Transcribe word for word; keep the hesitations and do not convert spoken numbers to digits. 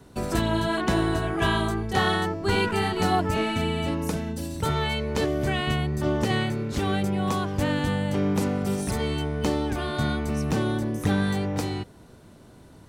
Turn around and wiggle your hips. Find a friend and join your hands. Swing your arms from side to